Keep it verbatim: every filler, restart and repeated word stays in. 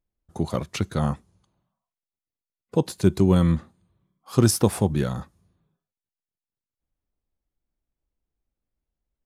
Kucharczyka pod tytułem Chrystofobia.